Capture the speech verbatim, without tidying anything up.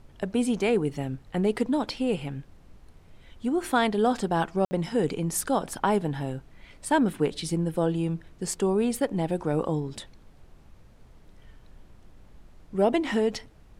A busy day with them, and they could not hear him. You will find a lot about Robin Hood in Scott's Ivanhoe, some of which is in the volume The Stories That Never Grow Old. Robin Hood